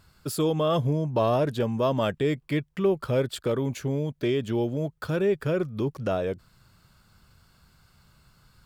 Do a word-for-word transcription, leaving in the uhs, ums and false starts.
દિવસોમાં હું બહાર જમવા માટે કેટલો ખર્ચ કરું છું તે જોવું ખરેખર દુઃખદાયક.